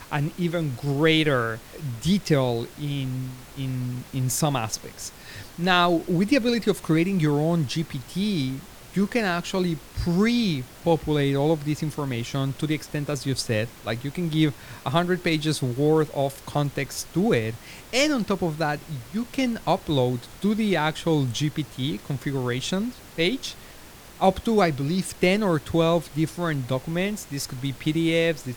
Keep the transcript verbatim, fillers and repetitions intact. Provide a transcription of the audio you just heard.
an even greater detail in, in, in some aspects. Now, with the ability of creating your own G P T, you can actually pre-populate all of this information to the extent as you've said. Like you can give one hundred pages worth of context to it. And on top of that, you can upload to the actual G P T configuration page up to, I believe, ten or twelve different documents. This could be P D Fs, this